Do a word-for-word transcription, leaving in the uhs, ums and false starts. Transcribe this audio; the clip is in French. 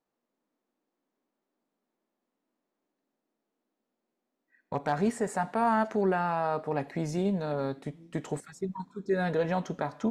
Bon, Paris, c'est sympa hein, pour la, pour la cuisine. euh, Tu, tu trouves facilement tous tes ingrédients tout partout.